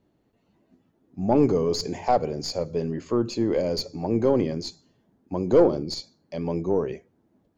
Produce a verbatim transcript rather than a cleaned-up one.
Mungo's inhabitants have been referred to as Mungonians, Mungoans, and Mungori.